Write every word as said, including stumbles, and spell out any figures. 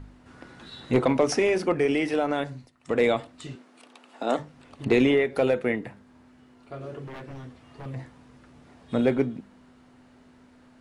ये कंपल्सरी है, इसको डेली चलाना पड़ेगा जी। हाँ डेली एक कलर प्रिंट, कलर ब्लैक मतलब